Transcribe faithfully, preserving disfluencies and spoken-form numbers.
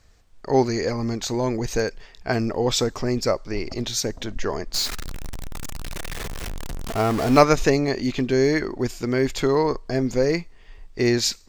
all the elements along with it, and also cleans up the intersected joints. Um, another thing you can do with the Move tool, M V, is